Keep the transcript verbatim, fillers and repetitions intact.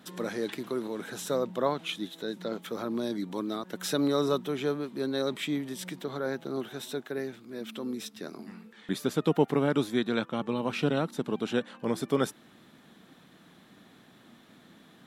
z Prahy jakýkoliv orchestr, ale proč, když tady ta filharmonie je výborná, tak jsem měl za to, že je nejlepší, vždycky to hraje ten orchestr, který je v tom místě. No. Když jste se to poprvé dozvěděl, jaká byla vaše reakce, protože ono se to nestalo.